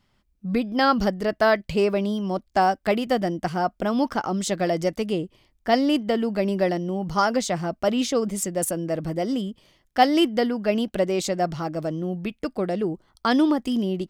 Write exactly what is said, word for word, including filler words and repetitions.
ಬಿಡ್ನ ಭದ್ರತಾ ಠೇವಣಿ ಮೊತ್ತ ಕಡಿತದಂತಹ ಪ್ರಮುಖ ಅಂಶಗಳ ಜತೆಗೆ ಕಲ್ಲಿದ್ದಲು ಗಣಿಗಳನ್ನು ಭಾಗಶಃ ಪರಿಶೋಧಿಸಿದ ಸಂದರ್ಭದಲ್ಲಿ ಕಲ್ಲಿದ್ದಲು ಗಣಿ ಪ್ರದೇಶದ ಭಾಗವನ್ನು ಬಿಟ್ಟುಕೊಡಲು ಅನುಮತಿ ನೀಡಿ